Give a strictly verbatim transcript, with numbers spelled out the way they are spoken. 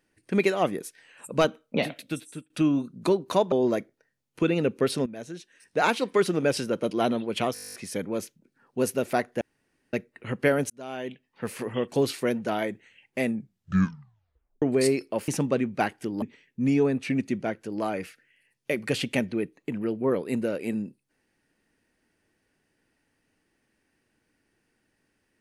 to make it obvious. But yeah. to, to, to go couple, like, putting in a personal message, the actual personal message that, that Lana Wachowski said was was the fact that, like, her parents died, her her close friend died, and her way of somebody back to life, Neo and Trinity back to life, because she can't do it in real world, in the in